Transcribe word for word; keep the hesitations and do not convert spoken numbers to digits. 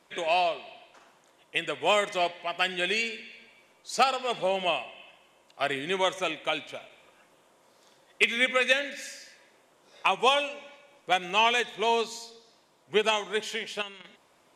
to all. In the words of Patanjali, Sarvabhauma, or universal culture. It represents a world where knowledge flows without restriction